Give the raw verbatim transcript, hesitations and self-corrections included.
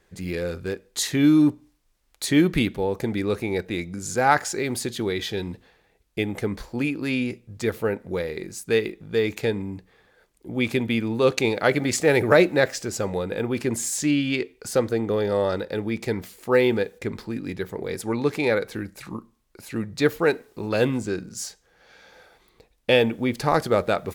idea that two two people can be looking at the exact same situation in completely different ways. They they can we can be looking, I can be standing right next to someone and we can see something going on and we can frame it completely different ways. We're looking at it through through through different lenses. And we've talked about that